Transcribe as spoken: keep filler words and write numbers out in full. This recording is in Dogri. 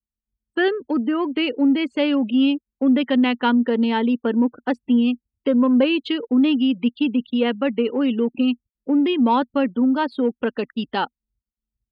फिल्म उद्योग दे उं'दे सैहयोगियें, उं'दे कन्नै कम्म करने आह्‌ली प्रमुख हस्तियें ते मुंबई च उ'नें गी दिक्खी दिक्खियै बड्डे होए लोकें उं'दी मौत पर डूंह्गा सोग प्रकट कीता।